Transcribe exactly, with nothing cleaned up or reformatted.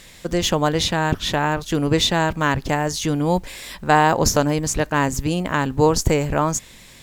شمال شرق، شرق، جنوب شرق، مرکز، جنوب و استان‌های مثل قزوین، البرز، تهران